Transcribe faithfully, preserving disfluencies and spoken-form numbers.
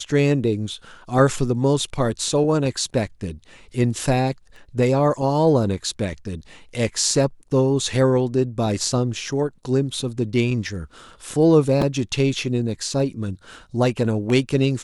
strandings are for the most part so unexpected. In fact, they are all unexpected, except those heralded by some short glimpse of the danger, full of agitation and excitement, like an awakening